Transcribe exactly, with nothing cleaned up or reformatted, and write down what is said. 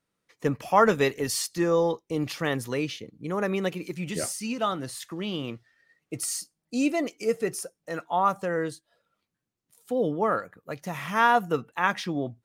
then part of it is still in translation. You know what I mean? Like if you just yeah. see it on the screen, it's even if it's an author's full work, like to have the actual